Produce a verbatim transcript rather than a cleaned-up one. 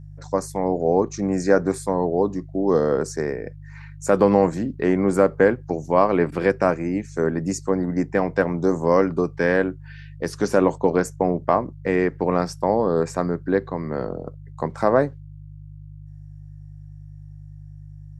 trois cents euros, Tunisie à deux cents euros. Du coup, euh, c'est, ça donne envie et ils nous appellent pour voir les vrais tarifs, euh, les disponibilités en termes de vol, d'hôtel, est-ce que ça leur correspond ou pas. Et pour l'instant, euh, ça me plaît comme, euh, comme travail.